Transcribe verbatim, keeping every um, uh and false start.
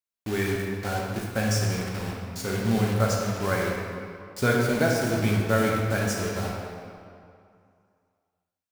with uh, defensive income, so more investment grade. So, so investors have been very defensive of that.